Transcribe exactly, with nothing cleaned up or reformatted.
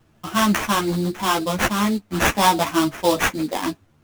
هم صمیمی‌تر باشن بیشتر به هم فرص میدن.